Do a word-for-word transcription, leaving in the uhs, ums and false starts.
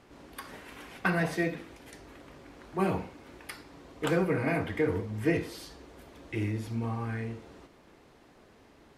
And I said, well, with over an hour to go, this is my